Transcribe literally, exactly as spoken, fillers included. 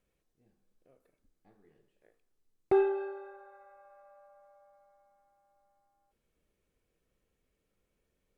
Yeah. Okay. Every edge. All right.